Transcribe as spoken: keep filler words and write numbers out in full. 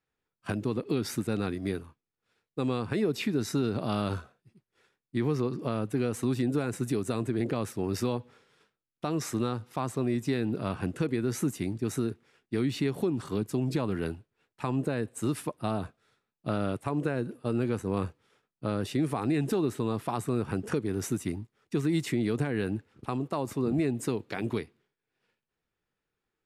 很多的恶事在那里面啊。那么很有趣的是，呃，以弗所呃这个使徒行传十九章这边告诉我们说，当时呢发生了一件呃很特别的事情，就是有一些混合宗教的人，他们在执法啊呃他们在呃那个什么呃行法念咒的时候呢，发生了很特别的事情，就是一群犹太人，他们到处的念咒赶鬼。